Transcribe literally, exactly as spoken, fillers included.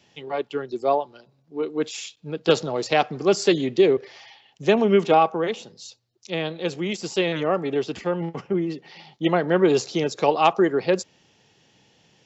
right during development, which doesn't always happen, but let's say you do. Then we move to operations. And as we used to say in the Army, there's a term we, you might remember this, Keen, it's called operator heads.